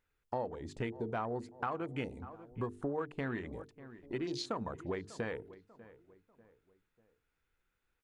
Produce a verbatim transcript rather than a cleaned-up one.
Always take the bowels out of game before carrying it. It is so much weight saved.